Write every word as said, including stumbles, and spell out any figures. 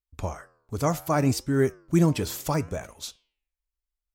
apart. With our fighting spirit, we don't just fight battles.